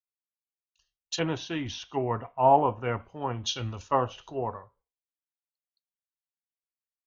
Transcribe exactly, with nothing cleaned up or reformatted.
Tennessee scored all of their points in the first quarter.